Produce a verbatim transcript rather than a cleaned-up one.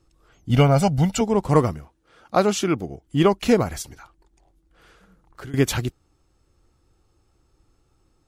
일어나서 문 쪽으로 걸어가며 아저씨를 보고 이렇게 말했습니다. 그러게 자기